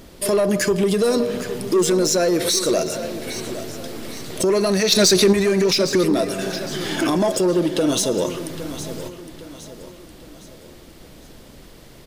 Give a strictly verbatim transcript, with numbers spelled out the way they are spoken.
Falarning ko'pligidan o'zini zaif his qiladi. Qo'lidan hech narsa kameleonga o'xshab ko'rinadi. Ammo qo'lida bitta narsa bor.